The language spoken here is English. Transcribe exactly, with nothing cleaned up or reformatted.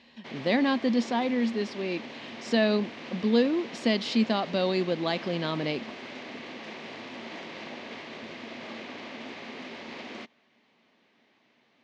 They're not the deciders this week. So Blue said she thought Bowie would likely nominate